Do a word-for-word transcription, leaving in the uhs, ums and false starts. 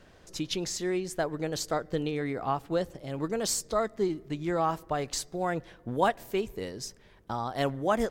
teaching series that we're going to start the new year off with, and we're going to start the, the year off by exploring what faith is uh, and what it